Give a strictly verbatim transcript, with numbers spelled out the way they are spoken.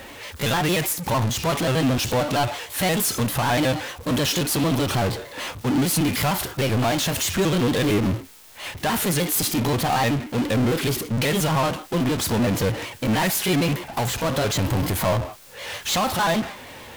Gerade jetzt brauchen Sportlerinnen und Sportler, Fans und Vereine Unterstützung und Rückhalt und müssen die Kraft der Gemeinschaft spüren und erleben. Dafür setzt sich die Gotha ein und ermöglicht Gänsehaut und Glücksmomente im Livestreaming auf sportdeutschland punkt t v. Schaut rein